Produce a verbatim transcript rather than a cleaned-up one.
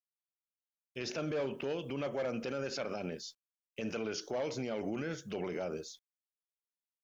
És també autor d'una quarantena de sardanes, entre les quals n'hi ha algunes d'obligades.